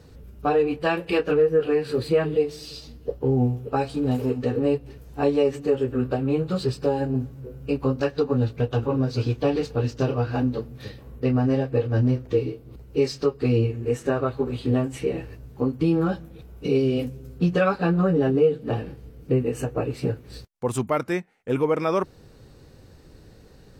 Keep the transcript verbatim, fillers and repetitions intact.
para evitar que a través de redes sociales o páginas de internet haya este reclutamiento. Se están en contacto con las plataformas digitales para estar bajando de manera permanente esto que está bajo vigilancia continua eh, y trabajando en la alerta de desapariciones. Por su parte, el gobernador